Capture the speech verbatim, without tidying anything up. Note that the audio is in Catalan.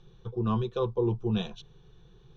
econòmica al Peloponès.